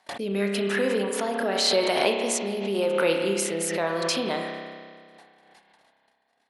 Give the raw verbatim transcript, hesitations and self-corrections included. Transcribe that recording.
The American Proving FlyQuest showed that A P I S may be of great use in scarlatina.